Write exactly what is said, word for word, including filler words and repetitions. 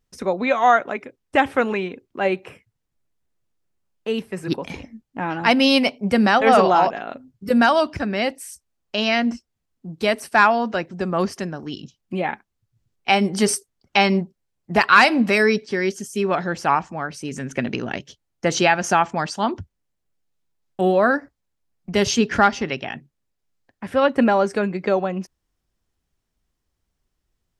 to go. We are like definitely like a physical yeah. team. I don't know. I mean, DeMelo, There's a lot of... DeMelo commits and gets fouled like the most in the league. Yeah. And just, and that I'm very curious to see what her sophomore season is going to be like. Does she have a sophomore slump? Or does she crush it again? I feel like DeMelo is going to go in